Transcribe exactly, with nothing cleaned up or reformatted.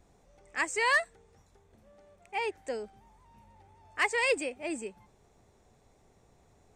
আসো, এই তো আসো, এই যে এই যে